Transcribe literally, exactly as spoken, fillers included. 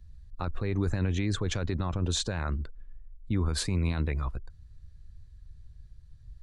I played with energies which I did not understand. You have seen the ending of it.